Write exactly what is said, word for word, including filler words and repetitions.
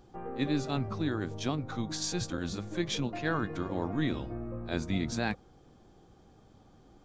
It is unclear if Jungkook's sister is a fictional character or real, as the exact